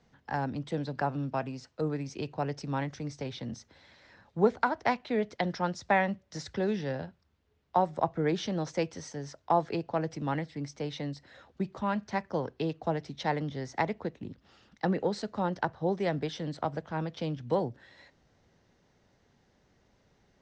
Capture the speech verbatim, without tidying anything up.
um, in terms of government bodies over these air quality monitoring stations. Without accurate and transparent disclosure of operational statuses of air quality monitoring stations, we can't tackle air quality challenges adequately. And we also can't uphold the ambitions of the climate change bill